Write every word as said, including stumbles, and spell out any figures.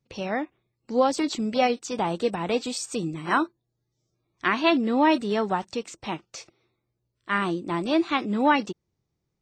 Pear, 무엇을 준비할지 나에게 말해주실 수 있나요? I had no idea what to expect. I, 나는 had no idea.